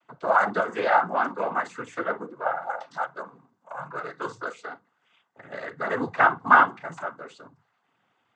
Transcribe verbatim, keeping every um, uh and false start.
تو اندازه اموان با مشروط شده بود و مردم آن رو دوست داشتن. برای اون کمپ ما هم کسب داشتم.